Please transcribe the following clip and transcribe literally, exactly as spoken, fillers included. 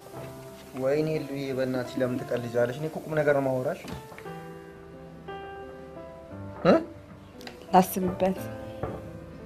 ወይኔ ልዩ በእናትሽ ለምን ትቀልጃለሽ? እኔ እኮ ቁም ነገር ነው ማወራሽ እ አስብበት